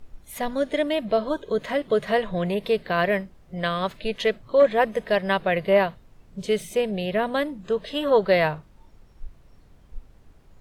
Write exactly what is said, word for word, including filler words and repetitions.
समुद्र में बहुत उथल पुथल होने के कारण नाव की ट्रिप को रद्द करना पड़ गया, जिससे मेरा मन दुखी हो गया।